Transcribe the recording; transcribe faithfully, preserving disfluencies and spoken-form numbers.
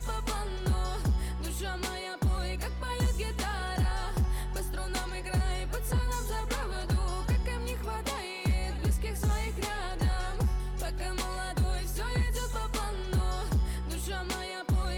по плану. Душа моя, пой, как поет гитара. По струнам играй, пацанам за проводу. Как им не хватает близких своих рядом. Пока молодой, все идет по плану. Душа моя,